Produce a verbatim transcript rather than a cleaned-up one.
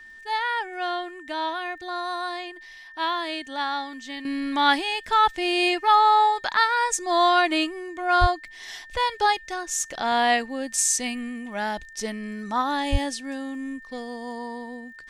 their own garb line, I'd lounge in my coffee robe as morning broke, then by dusk I would sing, wrapped in my Ezroon cloak.